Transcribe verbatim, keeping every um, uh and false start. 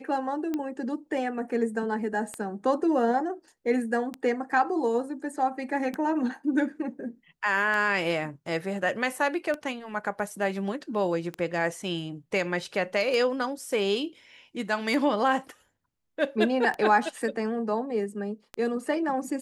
reclamando muito do tema que eles dão na redação. Todo ano eles dão um tema cabuloso e o pessoal fica reclamando. Ah, é, é verdade. Mas sabe que eu tenho uma capacidade muito boa de pegar, assim, temas que até eu não sei e dar uma enrolada. Menina, eu acho que você tem um dom mesmo, hein? Eu não sei não se